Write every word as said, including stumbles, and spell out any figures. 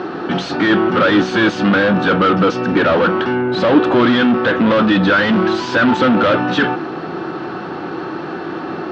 Chips के prices में जबरदस्त गिरावट। South Korean technology giant Samsung का चिप